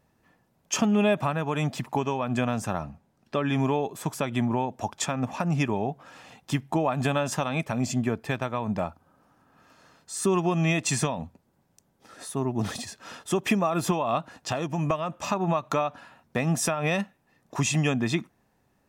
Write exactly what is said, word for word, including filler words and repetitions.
첫눈에 반해버린 깊고도 완전한 사랑, 떨림으로 속삭임으로 벅찬 환희로 깊고 완전한 사랑이 당신 곁에 다가온다. 소르본느의 지성, 소르본느의 지성, 소피 마르소와 자유분방한 팝음악가 뱅상의 구십 년대식